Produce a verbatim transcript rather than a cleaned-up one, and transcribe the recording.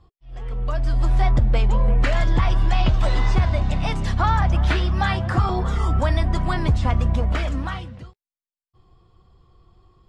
Tried to get with my